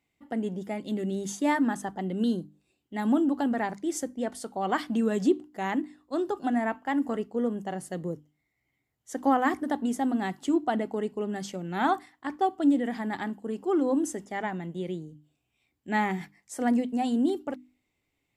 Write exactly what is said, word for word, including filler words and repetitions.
pendidikan Indonesia masa pandemi. Namun bukan berarti setiap sekolah diwajibkan untuk menerapkan kurikulum tersebut. Sekolah tetap bisa mengacu pada kurikulum nasional atau penyederhanaan kurikulum secara mandiri. Nah, selanjutnya ini per-